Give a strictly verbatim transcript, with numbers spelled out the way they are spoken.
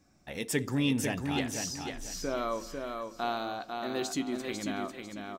It's a green Zentai. Yes. Yes. So, so uh, uh, and there's two dudes, hanging, two dudes out. hanging out.